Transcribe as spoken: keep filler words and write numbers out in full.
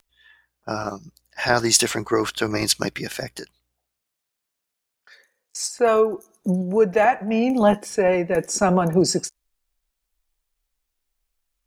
um, how these different growth domains might be affected. So would that mean, let's say, that someone who's